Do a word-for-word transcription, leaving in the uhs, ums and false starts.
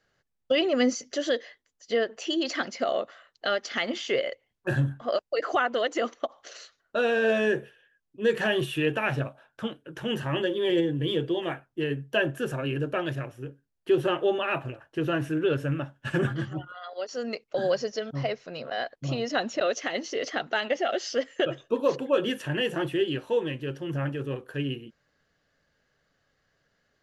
所以你们是就是就踢一场球，呃，铲雪，会会花多久？呃，那看雪大小，通通常的，因为人也多嘛，也但至少也得半个小时，就算 warm up 了，就算是热身嘛。啊，我是你，我是真佩服你们，踢一啊，场球铲雪铲半个小时。不，不过不过你铲那场雪以后面就通常就说可以